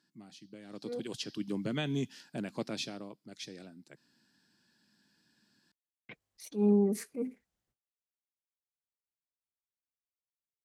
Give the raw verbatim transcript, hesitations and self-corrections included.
másik bejáratot, hogy ott se tudjon bemenni, ennek hatására meg se jelentek.